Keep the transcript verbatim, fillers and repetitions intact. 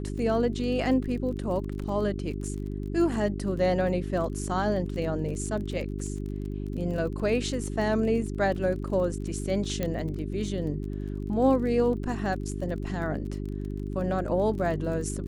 talked theology and people talked politics, who had till then only felt silently on these subjects. In loquacious families, Bradlaugh caused dissension and division, more real perhaps than apparent, for not all Bradlaugh's